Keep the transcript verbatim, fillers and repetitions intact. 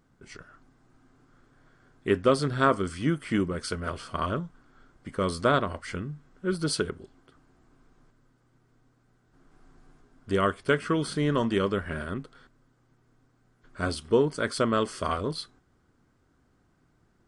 It doesn't have a ViewCube X M L file because that option is disabled. The architectural scene, on the other hand, has both X M L files